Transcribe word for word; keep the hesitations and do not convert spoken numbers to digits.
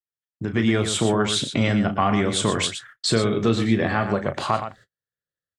the video source and the audio source. So those of you that have like a pod